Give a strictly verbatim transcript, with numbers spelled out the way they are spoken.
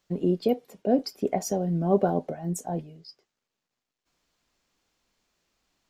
In Egypt, both the Esso and Mobil brands are used.